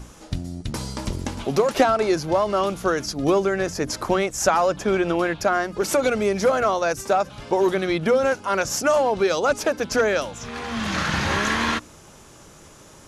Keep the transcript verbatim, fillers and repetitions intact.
Well, Door County is well known for its wilderness, its quaint solitude in the wintertime. We're still going to be enjoying all that stuff, but we're going to be doing it on a snowmobile. Let's hit the trails.